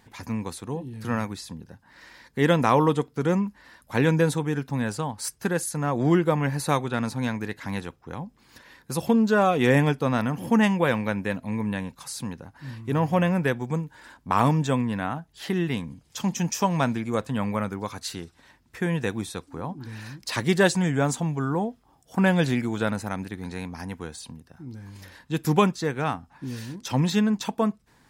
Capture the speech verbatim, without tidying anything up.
받은 것으로 예. 드러나고 있습니다. 그러니까 이런 나홀로족들은 관련된 소비를 통해서 스트레스나 우울감을 해소하고자 하는 성향들이 강해졌고요. 그래서 혼자 여행을 떠나는 혼행과 연관된 언급량이 컸습니다. 음. 이런 혼행은 대부분 마음 정리나 힐링, 청춘 추억 만들기 같은 연관어들과 같이 표현이 되고 있었고요. 네. 자기 자신을 위한 선물로 혼행을 즐기고자 하는 사람들이 굉장히 많이 보였습니다. 네. 이제 두 번째가 네. 점심은 첫 번